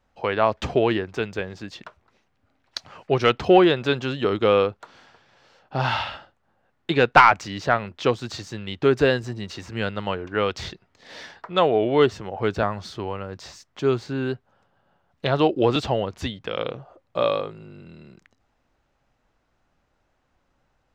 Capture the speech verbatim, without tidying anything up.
回到拖延症这件事情，我觉得拖延症就是有一个啊一个大迹象，就是其实你对这件事情其实没有那么有热情。那我为什么会这样说呢？其实就是应该说我是从我自己的呃